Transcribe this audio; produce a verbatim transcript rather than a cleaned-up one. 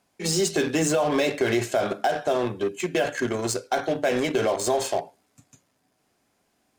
Il n'existe désormais que les femmes atteintes de tuberculose accompagnées de leurs enfants.